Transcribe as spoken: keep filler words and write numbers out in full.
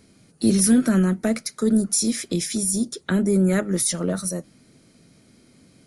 Ils ont un impact cognitif et physique indéniable sur leurs adeptes.